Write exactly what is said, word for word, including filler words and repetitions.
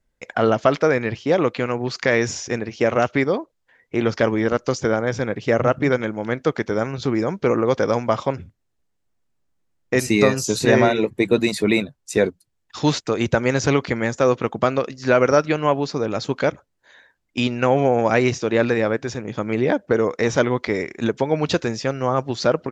A la falta de energía, lo que uno busca es energía rápido y los carbohidratos te dan esa energía rápida en el momento que te dan un subidón, pero luego te da un bajón. Sí, eso se llaman Entonces, los picos de insulina, ¿cierto? justo, y también es algo que me ha estado preocupando. La verdad, yo no abuso del azúcar y no hay historial de diabetes en mi familia, pero es algo que le pongo mucha atención no a abusar